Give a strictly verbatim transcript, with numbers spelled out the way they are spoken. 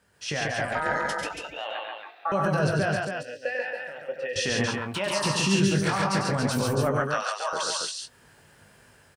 Shatter. Whoever does best competition gets to choose the consequence for whoever does worse.